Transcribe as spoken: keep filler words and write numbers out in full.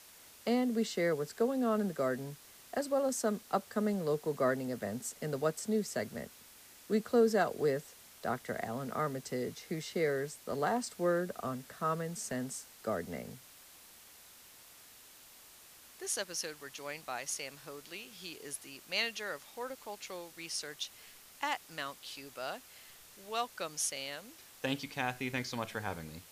And we share what's going on in the garden, as well as some upcoming local gardening events in the What's New segment. We close out with Doctor Alan Armitage, who shares the last word on common sense gardening. This episode we're joined by Sam Hoadley. He is the Manager of Horticultural Research at Mount Cuba. Welcome, Sam. Thank you, Kathy. Thanks so much for having me.